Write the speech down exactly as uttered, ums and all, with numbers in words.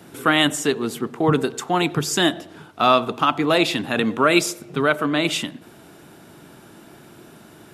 France, it was reported that twenty percent of the population had embraced the Reformation.